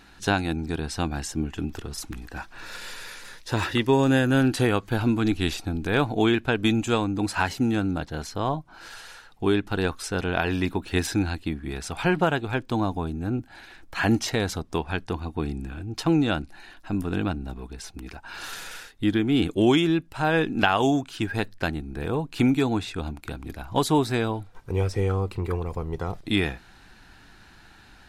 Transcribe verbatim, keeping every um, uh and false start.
장 연결해서 말씀을 좀 들었습니다. 자, 이번에는 제 옆에 한 분이 계시는데요. 오일팔 민주화운동 사십 년 맞아서 오일팔의 역사를 알리고 계승하기 위해서 활발하게 활동하고 있는 단체에서 또 활동하고 있는 청년 한 분을 만나보겠습니다. 이름이 오일팔 나우기획단인데요. 김경호 씨와 함께합니다. 어서 오세요. 안녕하세요. 김경호라고 합니다. 예.